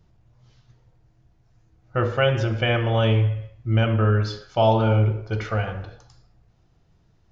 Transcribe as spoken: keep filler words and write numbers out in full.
Her friends and family members followed the trend.